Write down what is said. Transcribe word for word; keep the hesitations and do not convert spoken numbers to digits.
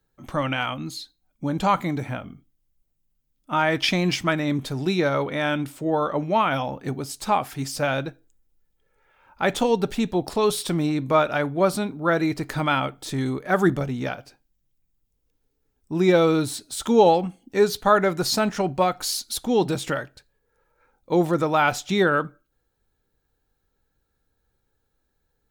pronouns when talking to him. I changed my name to Leo, and for a while it was tough, he said. I told the people close to me, but I wasn't ready to come out to everybody yet. Leo's school is part of the Central Bucks School District. Over the last year,